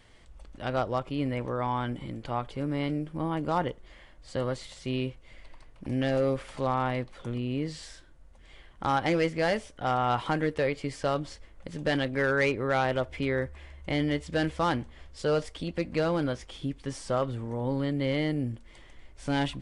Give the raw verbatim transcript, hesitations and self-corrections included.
I got lucky and they were on and talked to him, and well, I got it. So let's see. No fly, please. Uh, anyways, guys, uh, one hundred thirty-two subs. It's been a great ride up here, and it's been fun. So let's keep it going. Let's keep the subs rolling in. Slash